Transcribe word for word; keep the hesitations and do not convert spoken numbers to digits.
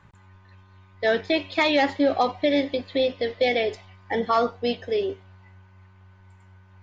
There were two carriers who operated between the village and Hull weekly.